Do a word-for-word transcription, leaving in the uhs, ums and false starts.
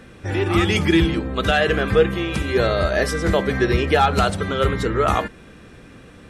They really grill you. मतलब I remember कि ऐसे ऐसे टॉपिक दे देंगे कि आप लाजपत नगर में चल रहे हो, आप